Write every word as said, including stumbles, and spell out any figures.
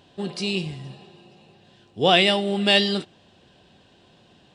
ويوم القيامة